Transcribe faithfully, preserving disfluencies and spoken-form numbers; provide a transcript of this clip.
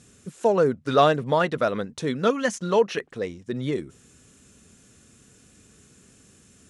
followed the line of my development too, no less logically than you.